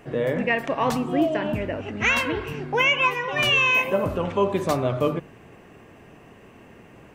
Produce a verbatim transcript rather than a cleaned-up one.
There. We gotta put all these leaves on here though. Can you help me? We're gonna win! Don't, don't focus on that. Focus.